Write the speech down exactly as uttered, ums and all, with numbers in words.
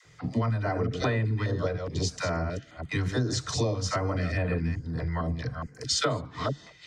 one that I would play anyway, but just, uh, you know, if it was close, I went ahead and, and marked it. So